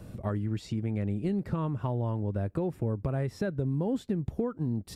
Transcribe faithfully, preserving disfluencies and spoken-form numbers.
Are you receiving any income? How long will that go for? But I said the most important